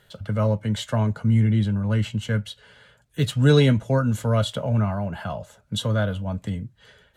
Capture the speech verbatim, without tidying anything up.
So developing strong communities and relationships. It's really important for us to own our own health. And so that is one theme.